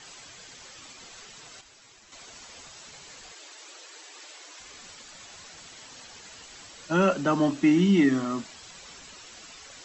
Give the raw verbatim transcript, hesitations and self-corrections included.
Euh, dans mon pays, euh,